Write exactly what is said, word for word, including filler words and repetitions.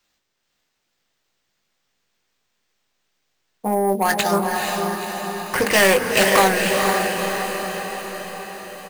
어, 맞아. 그게 약간